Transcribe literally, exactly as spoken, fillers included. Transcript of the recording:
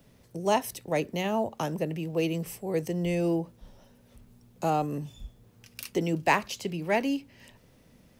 left right now. I'm going to be waiting for the new, um, the new batch to be ready.